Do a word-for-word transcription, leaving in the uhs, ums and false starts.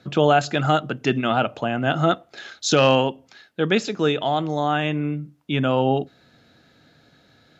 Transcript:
to Alaskan hunt, but didn't know how to plan that hunt. So they're basically online, you know,